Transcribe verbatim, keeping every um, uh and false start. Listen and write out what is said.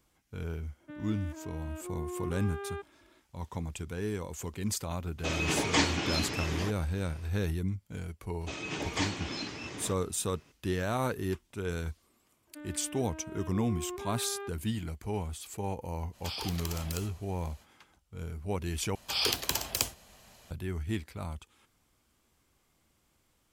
øh, uden for, for, for landet, og kommer tilbage og får genstartet deres, deres karriere her, herhjemme øh, på, på klubben. Så, så det er et, øh, et stort økonomisk pres, der hviler på os for at, at kunne være med, hvor, øh, hvor det er sjovt. Ja, det er jo helt klart.